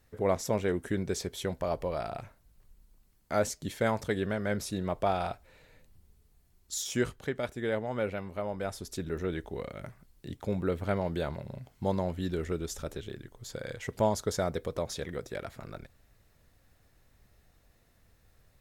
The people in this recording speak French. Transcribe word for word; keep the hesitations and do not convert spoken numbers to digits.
Pour l'instant, j'ai aucune déception par rapport à, à ce qu'il fait, entre guillemets, même s'il ne m'a pas surpris particulièrement, mais j'aime vraiment bien ce style de jeu, du coup. Euh, il comble vraiment bien mon, mon envie de jeu de stratégie, du coup. C'est, je pense que c'est un des potentiels G O T Y à la fin de l'année.